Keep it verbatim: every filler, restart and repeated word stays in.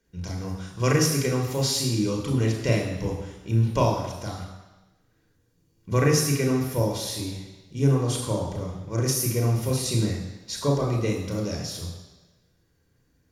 lontano. Vorresti che non fossi io, tu nel tempo, in porta. Vorresti che non fossi, io non lo scopro. Vorresti che non fossi me, scopami dentro adesso.